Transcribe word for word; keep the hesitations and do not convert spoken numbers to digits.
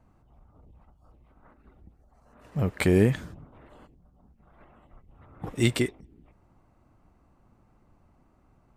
Ok. ¿Y qué?